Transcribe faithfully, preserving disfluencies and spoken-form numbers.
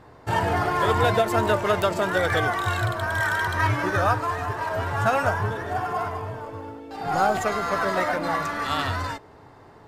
चलो पहले दर्शन जा पहले दर्शन जगह चलो ठीक है चलो ना लाल सा को फोटो लेकर ना हां